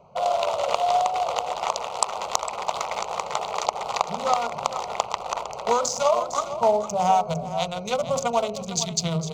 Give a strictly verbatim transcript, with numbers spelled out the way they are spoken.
We are, we're so grateful to have him. And, and the other person I want to introduce you to